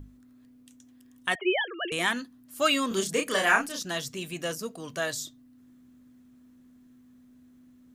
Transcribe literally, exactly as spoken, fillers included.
Adriano Malian foi um dos declarantes nas dívidas ocultas.